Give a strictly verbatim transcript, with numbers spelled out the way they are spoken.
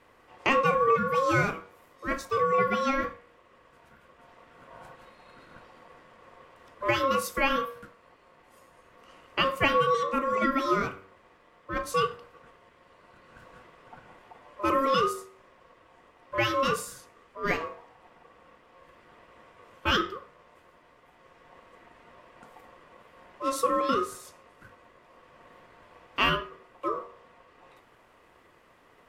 Tentarlo veia. Podes ter uma veia. Minus five. And finally the rule over here. What's it? The rule is minus one. Right? This rule is